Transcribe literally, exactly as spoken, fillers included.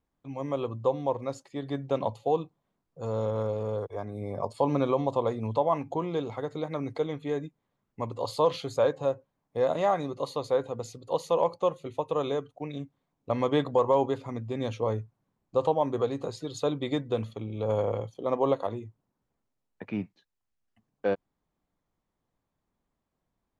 المهمة اللي بتدمر ناس كتير جدا، أطفال. آه يعني أطفال من اللي هم طالعين. وطبعا كل الحاجات اللي احنا بنتكلم فيها دي ما بتأثرش ساعتها. هي يعني بتأثر ساعتها، بس بتأثر أكتر في الفترة اللي هي بتكون إيه، لما بيكبر بقى وبيفهم الدنيا شوية. ده طبعا بيبقى ليه تأثير سلبي جدا في ال- في اللي أنا بقولك عليه. اكيد.